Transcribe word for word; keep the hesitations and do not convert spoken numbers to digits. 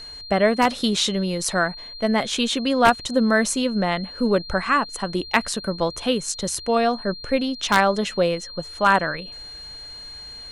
Better that he should amuse her than that she should be left to the mercy of men who would perhaps have the execrable taste to spoil her pretty childish ways with flattery.